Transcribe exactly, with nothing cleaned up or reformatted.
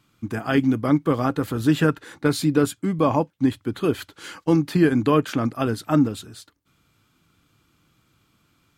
Der eigene Bankberater versichert, dass sie das überhaupt nicht betrifft und hier in Deutschland alles anders ist.